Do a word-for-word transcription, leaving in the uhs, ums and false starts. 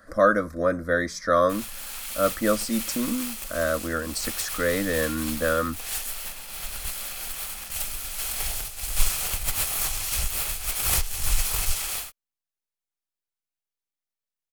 part of one very strong uh, P L C team. Uh, we were in sixth grade, and um,